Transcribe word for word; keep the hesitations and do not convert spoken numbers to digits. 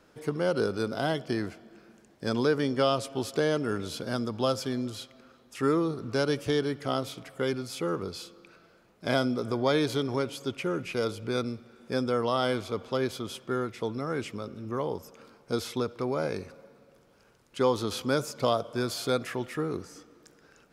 Committed and active in living gospel standards and the blessings through dedicated, consecrated service, and the ways in which the church has been in their lives a place of spiritual nourishment and growth has slipped away. Joseph Smith taught this central truth.